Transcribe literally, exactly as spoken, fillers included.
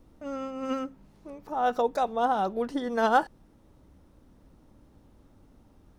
อืมพาเขากลับมาหากูทีนะ